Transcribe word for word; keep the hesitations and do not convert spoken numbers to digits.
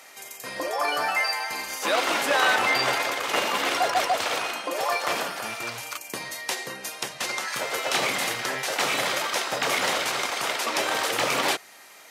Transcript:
Selfie time!